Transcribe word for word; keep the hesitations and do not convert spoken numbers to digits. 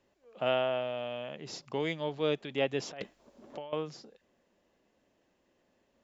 uh, is going over to the other side. Paul's